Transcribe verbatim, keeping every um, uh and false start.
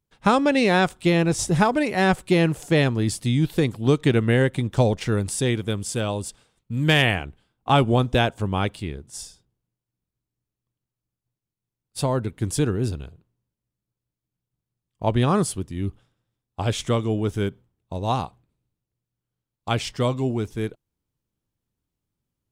How many Afghanistan, how many Afghan families do you think look at American culture and say to themselves, man, I want that for my kids? It's hard to consider, isn't it? I'll be honest with you. I struggle with it a lot. I struggle with it